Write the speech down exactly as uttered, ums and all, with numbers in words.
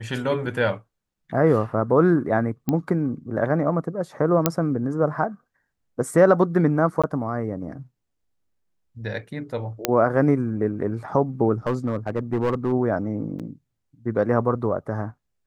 مش اللون بتاعه. ايوه، فبقول يعني ممكن الاغاني اه ما تبقاش حلوه مثلا بالنسبه لحد، بس هي لابد منها في وقت معين يعني. ده اكيد طبعا. واغاني ال- ال- الحب والحزن والحاجات دي برضو يعني بيبقى ليها برضو وقتها.